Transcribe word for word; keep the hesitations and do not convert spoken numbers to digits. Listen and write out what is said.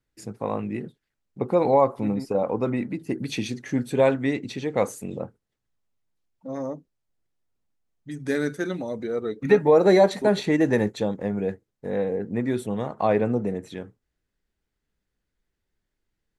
falan diye. Bakalım o Hı aklımda hı. mesela. O da bir bir, te- bir çeşit kültürel bir içecek aslında. Aha. Bir denetelim abi ya Bir de rakı. bu arada gerçekten Bu, şey de deneteceğim Emre. Ee, ne diyorsun ona? Ayranı da deneteceğim.